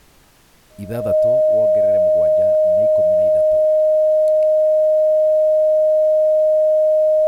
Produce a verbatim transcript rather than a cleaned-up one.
ithathatũ wongerere mũgwanja nĩ ikũmi na ithatũ.